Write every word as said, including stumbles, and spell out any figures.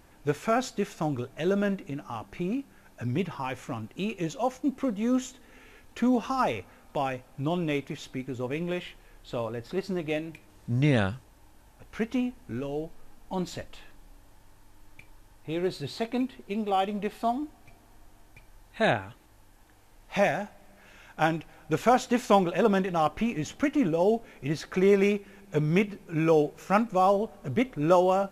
The first diphthongal element in R P, a mid-high front E, is often produced too high by non-native speakers of English. So let's listen again. Near. A pretty low onset. Here is the second ingliding diphthong. Hair. Hair. And the first diphthongal element in R P is pretty low. It is clearly a mid-low front vowel, a bit lower